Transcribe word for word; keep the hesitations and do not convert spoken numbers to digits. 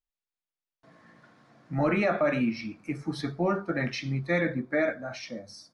Morì a Parigi e fu sepolto nel cimitero di Père Lachaise.